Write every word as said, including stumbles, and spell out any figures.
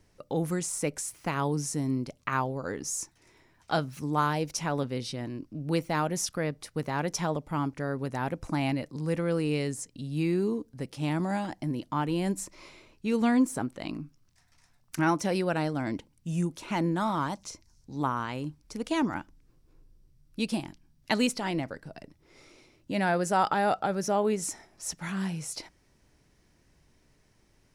over six thousand hours of live television without a script, without a teleprompter, without a plan. It literally is you, the camera, and the audience. You learn something. And I'll tell you what I learned. You cannot lie to the camera. You can't. At least I never could. You know, I was I, I was always surprised